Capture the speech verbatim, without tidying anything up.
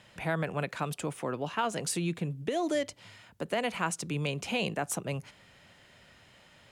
impairment when it comes to affordable housing. So you can build it, but then it has to be maintained. That's something